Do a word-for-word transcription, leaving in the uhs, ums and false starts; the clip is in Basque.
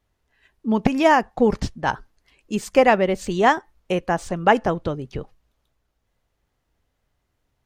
Mutila Kurt da, hizkera berezia eta zenbait auto ditu.